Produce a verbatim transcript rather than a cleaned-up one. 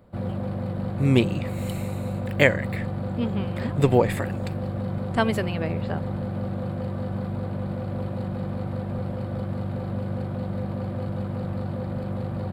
Me, Eric, mm-hmm. the boyfriend. Tell me something about yourself.